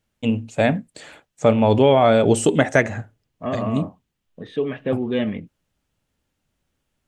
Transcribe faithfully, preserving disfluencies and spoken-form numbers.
فاهم. فالموضوع والسوق محتاجها. اه فاهمني. اه. السوق محتاجه جامد.